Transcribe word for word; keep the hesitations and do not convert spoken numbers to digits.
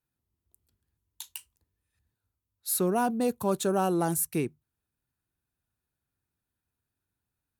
Sorame Cultural Landscape